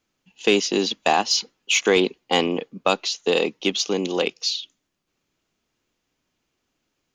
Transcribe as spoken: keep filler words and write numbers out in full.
faces Bass Strait and butts the Gippsland Lakes.